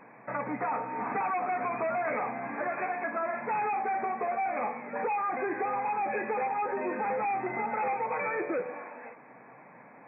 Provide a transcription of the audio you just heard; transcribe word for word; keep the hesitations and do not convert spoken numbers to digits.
Capital, ¿qué es lo que con Tolega? Ella tiene que saber qué es lo que con Tolega. Solo así, solo así, solo así, solo así, solo así, solo así, solo así,